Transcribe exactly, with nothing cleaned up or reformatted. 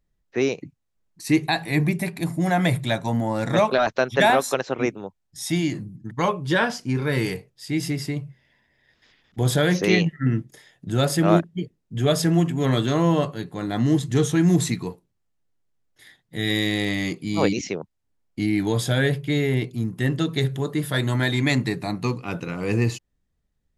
Sí, Sí, ah, eh, viste que es una mezcla como de mezcla rock, bastante el rock jazz, con esos y, ritmos. sí, rock, jazz y reggae. Sí, sí, sí. Vos sabés que Sí, mm, yo hace no, mucho, yo hace mucho, bueno, yo eh, con la música, yo soy músico. eh, y, buenísimo. y vos sabés que intento que Spotify no me alimente tanto a través de